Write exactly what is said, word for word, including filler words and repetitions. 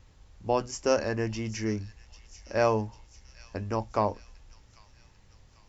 Monster Energy Drink Elle and Knockout